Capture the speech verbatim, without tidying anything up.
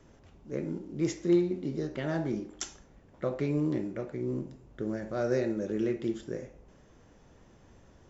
Then these three teachers cannot be talking and talking to my father and the relatives there.